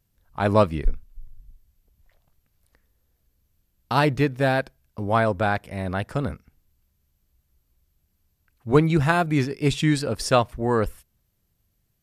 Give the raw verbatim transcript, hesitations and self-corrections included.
I love you. I did that a while back and I couldn't. When you have these issues of self-worth,